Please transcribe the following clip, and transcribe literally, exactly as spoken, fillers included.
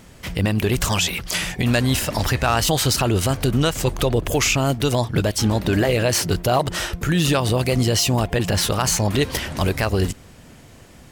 et même de l'étranger. Une manif en préparation, ce sera le vingt-neuf octobre prochain devant le bâtiment de l'A R S de Tarbes. Plusieurs organisations appellent à se rassembler dans le cadre des